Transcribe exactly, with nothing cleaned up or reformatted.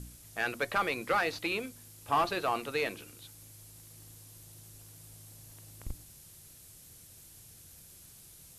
and becoming dry steam passes on to the engines.